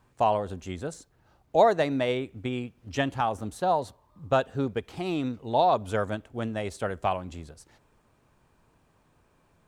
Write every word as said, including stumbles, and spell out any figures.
followers of Jesus, or they may be Gentiles themselves, but who became law observant when they started following Jesus.